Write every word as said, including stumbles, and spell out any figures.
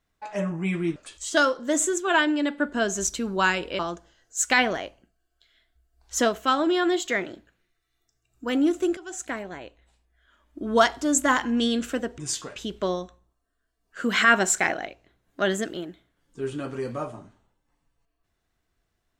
and reread it. So this is what I'm going to propose as to why it's called skylight. So follow me on this journey. When you think of a skylight, what does that mean for the, the people who have a skylight? What does it mean? There's nobody above them.